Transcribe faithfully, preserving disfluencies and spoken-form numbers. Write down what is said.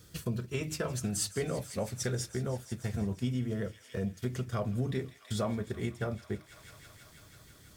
von der E T H, wir sind ein Spin-off, ein offizielles Spin-off. Die Technologie, die wir entwickelt haben, wurde zusammen mit der E T H entwickelt.